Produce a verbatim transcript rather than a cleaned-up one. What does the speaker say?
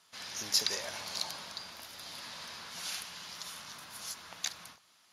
into there.